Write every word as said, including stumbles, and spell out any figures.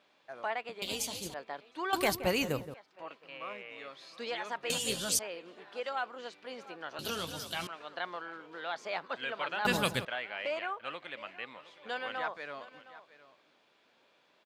para que lleguéis a Gibraltar. Tú lo que has pedido. Porque Ay, Dios, tú llegas Dios, a pedir, Dios. no sé, quiero a Bruce Springsteen. Nosotros lo buscamos, lo encontramos, lo aseamos y lo mandamos. Lo importante es lo que traiga ella, pero, no lo que le mandemos. No, no, no. Ya, pero...